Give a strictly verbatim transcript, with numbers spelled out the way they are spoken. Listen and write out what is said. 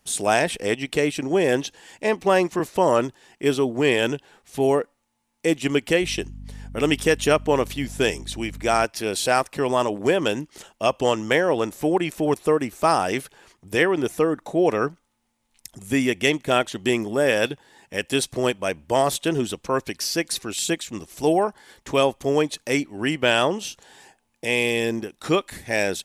slash education wins, and playing for fun is a win for edumacation. Right, let me catch up on a few things. We've got uh, South Carolina women up on Maryland forty-four thirty-five. They're in the third quarter. The uh, Gamecocks are being led at this point by Boston, who's a perfect six for six from the floor, twelve points, eight rebounds. And Cook has